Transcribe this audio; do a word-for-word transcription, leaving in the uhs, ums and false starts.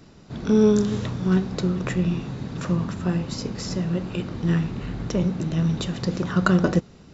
Mm, one, two, three, four, five, six, seven, eight, nine, ten, eleven, twelve, thirteen. How come I got thirteen?